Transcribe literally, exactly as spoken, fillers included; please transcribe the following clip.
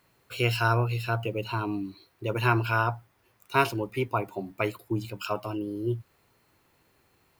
โอเคครับโอเคครับเดี๋ยวไปทำเดี๋ยวไปทำครับถ้าสมมติพี่ปล่อยผมไปคุยกับเขาตอนนี้